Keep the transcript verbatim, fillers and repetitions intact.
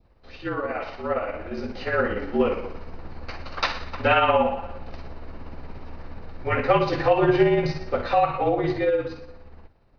pure ash red. It isn't carrying blue. Now, when it comes to color genes, the cock always gives